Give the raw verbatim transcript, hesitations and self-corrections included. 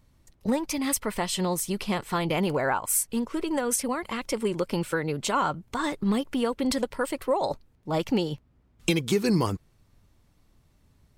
LinkedIn has professionals you can't find anywhere else, including those who aren't actively looking for a new job, but might be open to the perfect role, like me. In a given month,